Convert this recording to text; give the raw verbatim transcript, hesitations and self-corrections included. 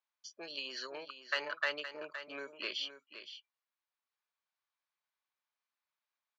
Lesung eine Einigung möglich.